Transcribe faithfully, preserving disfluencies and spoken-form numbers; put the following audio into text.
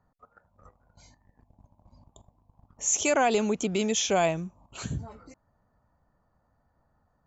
схерали мы тебе мешаем